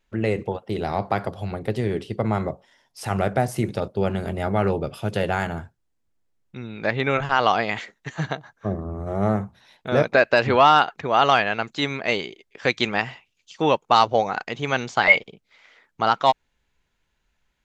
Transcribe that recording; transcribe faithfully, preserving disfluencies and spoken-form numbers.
เรทปกติแล้วปลากระพงมันก็จะอยู่ที่ประมาณแบบสามร้อยแปดสิบต่อตัวหนึ่งอันเนี้ยวาโลแบบเข้าใจได้นะอืมแต่ที่นู่นห้าร้อยไง อ๋อ เออแล้วแต่แต่ถือว่าถือว่าอร่อยนะน้ำจิ้มไอ้เคยกินไหมคู่กับปลาพงอ่ะไอ้ที่มันใส่มะละกอ